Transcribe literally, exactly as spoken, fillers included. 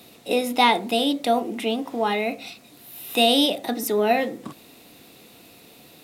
is that they don't drink water. They absorb